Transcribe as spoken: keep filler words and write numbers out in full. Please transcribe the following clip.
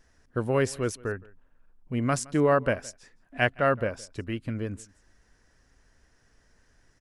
Her voice whispered, "We must do our best, act our best to be convincing."